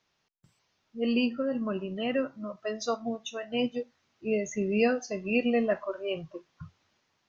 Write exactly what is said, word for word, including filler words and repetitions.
El hijo del molinero no pensó mucho en ello y decidió seguirle la corriente.